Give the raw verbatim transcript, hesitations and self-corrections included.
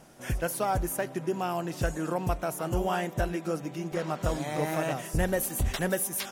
That's why I decide to do my own issue. The wrong matters. I know why enter Lagos begin get matter with Godfather. Nemesis, Nemesis,